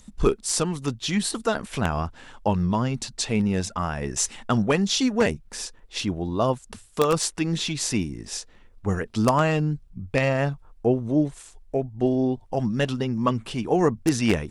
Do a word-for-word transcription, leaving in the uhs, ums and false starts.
put some of the juice of that flower on my Titania's eyes, and when she wakes, she will love the first thing she sees, were it lion, bear, or wolf, or bull, or meddling monkey, or a busy ape.